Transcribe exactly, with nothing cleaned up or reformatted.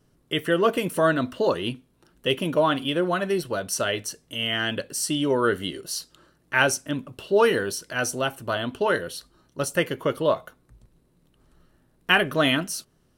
If you're looking for an employee, they can go on either one of these websites and see your reviews. As employers, as left by employers. Let's take a quick look. At a glance,